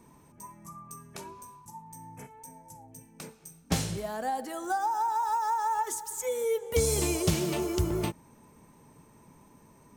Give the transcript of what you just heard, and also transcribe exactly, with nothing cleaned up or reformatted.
Я родилась в Сибири.